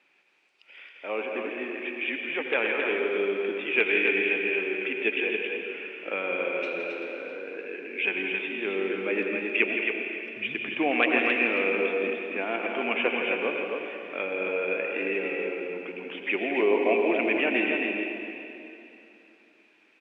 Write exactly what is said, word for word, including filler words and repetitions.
Alors j'ai eu plusieurs périodes. Euh, petit, j'avais, j'avais Pete Gadget. Euh, j'avais aussi euh, le magazine Pirou. J'étais plutôt en magazine, euh, c'était, c'était un, un peu moins cher que l'album. Euh, et euh, donc, donc Spirou, euh, en gros, j'aimais bien les, les